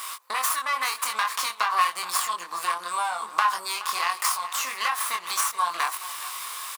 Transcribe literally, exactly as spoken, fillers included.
La semaine a été marquée par la démission du gouvernement Barnier qui accentue l'affaiblissement de la